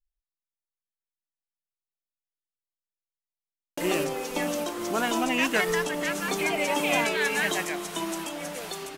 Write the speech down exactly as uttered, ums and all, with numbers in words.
Iya. Mana mana yang hijau?